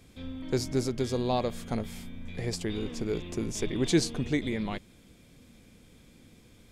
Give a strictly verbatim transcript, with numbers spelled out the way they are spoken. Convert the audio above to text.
There's there's a, there's a lot of kind of history to, to the to the city, which is completely in my